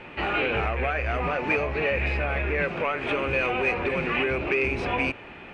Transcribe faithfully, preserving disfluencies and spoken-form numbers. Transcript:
All right, all right. We over here at Shy Air Party on there with doing the real big speed.